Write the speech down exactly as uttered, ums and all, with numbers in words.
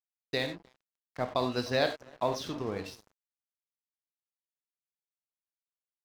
s'estén cap al desert al sud-oest.